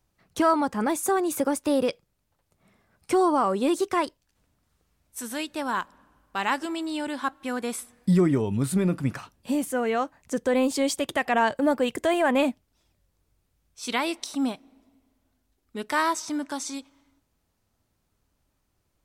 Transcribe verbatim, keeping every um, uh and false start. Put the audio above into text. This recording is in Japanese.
今日も楽しそうに過ごしている。今日はお遊戯会。続いてはバラ組による発表です。いよいよ娘の組か。へえ、そうよ。ずっと練習してきたからうまくいくといいわね。白雪姫。昔々